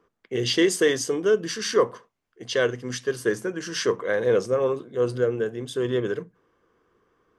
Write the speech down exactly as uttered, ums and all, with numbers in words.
E, şey sayısında düşüş yok. İçerideki müşteri sayısında düşüş yok. Yani en azından onu gözlemlediğimi söyleyebilirim.